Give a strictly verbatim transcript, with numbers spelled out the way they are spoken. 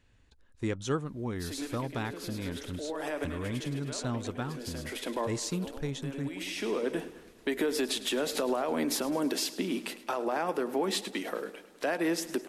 The observant warriors fell back from the entrance, and arranging themselves about him, they seemed patiently... We should, because it's just allowing someone to speak, allow their voice to be heard. That is the